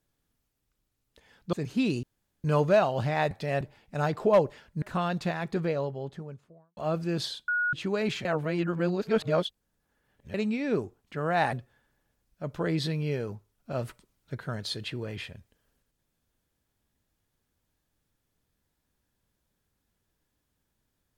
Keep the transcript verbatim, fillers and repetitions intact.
That he, Novell, had had, and I quote, contact available to inform of this situation. Letting you, Durad, appraising you of the current situation.